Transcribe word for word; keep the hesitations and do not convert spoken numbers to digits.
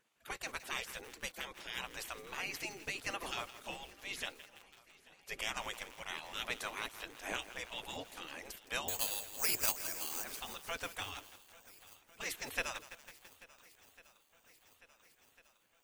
quick invitation to become part of this amazing beacon of hope called Vision. Together we can put our love into action to help people of all kinds build or rebuild their lives on the truth of God. Please consider the